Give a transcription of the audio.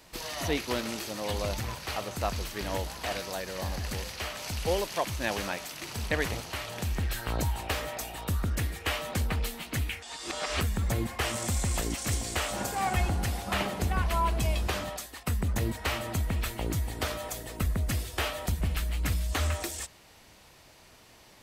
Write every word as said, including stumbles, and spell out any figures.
sequins and all the other stuff has been all added later on, of course. All the props now we make, everything.